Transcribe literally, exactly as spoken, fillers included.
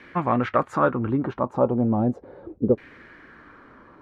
war eine Stadtzeitung, eine linke Stadtzeitung in Mainz. Und da